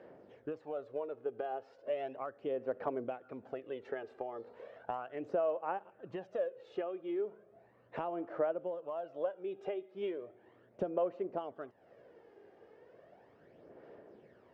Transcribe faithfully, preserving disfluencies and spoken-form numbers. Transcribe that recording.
This was one of the best, and our kids are coming back completely transformed. Uh, and so I, just to show you how incredible it was, let me take you to Motion Conference.